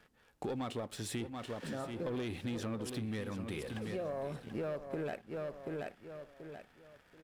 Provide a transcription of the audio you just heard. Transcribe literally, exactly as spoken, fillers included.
kun omat lapsesi, omat lapsesi no, oli niin sanotusti miedon tiellä. Joo, joo, kyllä, joo, kyllä, joo, kyllä.